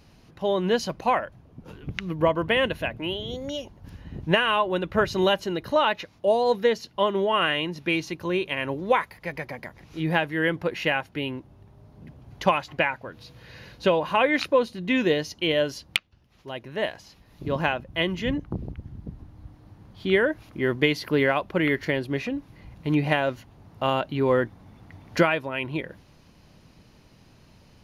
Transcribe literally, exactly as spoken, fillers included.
pulling this apart, the rubber band effect. Now, when the person lets in the clutch, all this unwinds basically, and whack, you have your input shaft being tossed backwards. So how you're supposed to do this is like this. You'll have engine here, you're basically your output of your transmission, and you have uh, your drive line here.